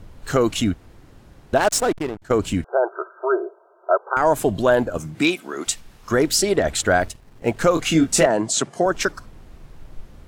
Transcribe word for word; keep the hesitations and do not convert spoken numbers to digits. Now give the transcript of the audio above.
CoQ. That's like getting CoQ ten for free. Our powerful blend of beetroot, grapeseed extract, and CoQ ten supports your